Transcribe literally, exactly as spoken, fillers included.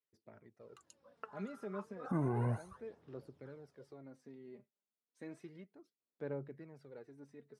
disparo y todo eso. A mí se me hace interesante los superhéroes que son así sencillitos, pero que tienen su gracia. Es decir, que son